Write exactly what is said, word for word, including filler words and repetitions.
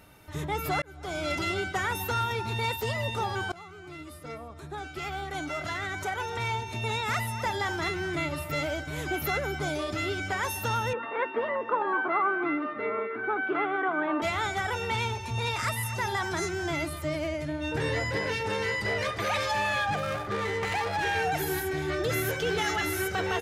Solterita soy, sin compromiso, quiero emborracharme hasta el amanecer. Solterita soy, sin compromiso, quiero embriagarme hasta el amanecer.